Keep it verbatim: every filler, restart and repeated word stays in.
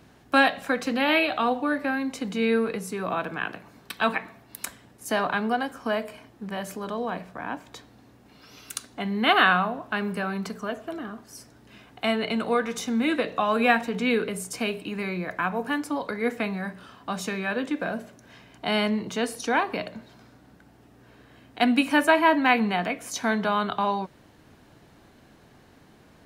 But for today, all we're going to do is do automatic. Okay, so I'm gonna click this little life raft. And now I'm going to click the mouse. And in order to move it, all you have to do is take either your Apple Pencil or your finger. I'll show you how to do both. And just drag it. And because I had magnetics turned on all